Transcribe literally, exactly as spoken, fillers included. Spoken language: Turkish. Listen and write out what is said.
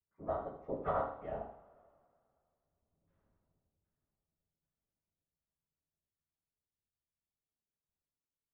Kullandık çok rahat ya.